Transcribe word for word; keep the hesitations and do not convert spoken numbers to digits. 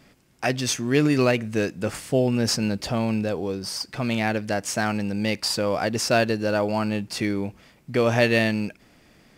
I just really liked the, the fullness and the tone that was coming out of that sound in the mix, so I decided that I wanted to go ahead and